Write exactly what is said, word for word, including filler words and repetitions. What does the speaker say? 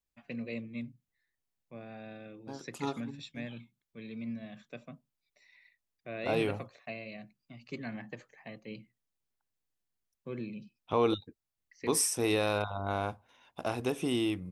عارف إنه جاي منين. و... والسكة شمال في شمال واليمين اختفى. فإيه ايوه، هدفك في الحياة يعني؟ احكي لي عن أهدافك في الحياة إيه. قول لي. هقول لك. كسبت. بص، هي اهدافي